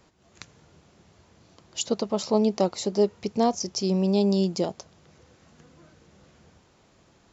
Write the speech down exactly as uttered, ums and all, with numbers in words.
что то пошло не так все до пятнадцати и меня не едят